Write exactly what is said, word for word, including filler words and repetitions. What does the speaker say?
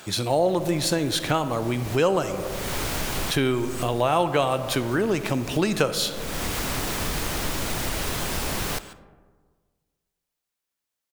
And all of these things come. Are we willing to allow God to really complete us?